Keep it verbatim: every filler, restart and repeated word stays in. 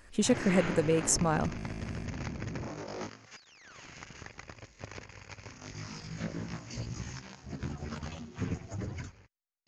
She shook her head with a vague smile.